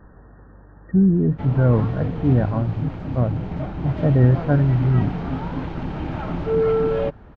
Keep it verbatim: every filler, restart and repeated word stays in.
Two years ago, right here on this spot, I had a sudden dream.